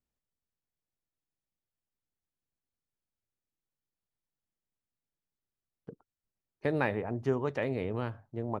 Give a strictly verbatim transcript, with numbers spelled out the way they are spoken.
Cái này thì anh chưa có trải nghiệm ha, nhưng mà